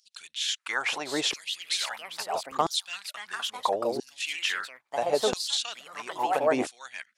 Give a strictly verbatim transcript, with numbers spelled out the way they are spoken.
could scarcely restrain himself from the prospect of this golden future that had so suddenly opened before him.